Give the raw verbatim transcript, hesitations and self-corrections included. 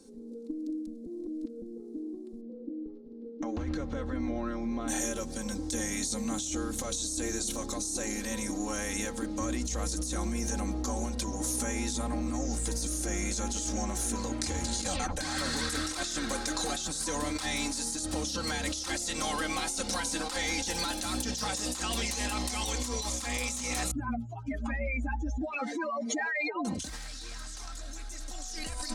I wake up every morning with my head up in a daze. I'm not sure if I should say this, fuck, I'll say it anyway. Everybody tries to tell me that I'm going through a phase. I don't know if it's a phase, I just wanna feel okay. Yeah, I battle with depression, but the question still remains. Is this post-traumatic stressing, or am I suppressing rage? And my doctor tries to tell me that I'm going through a phase. Yeah, it's not a fucking phase, I just wanna feel okay. I'm yeah, I struggle with this bullshit every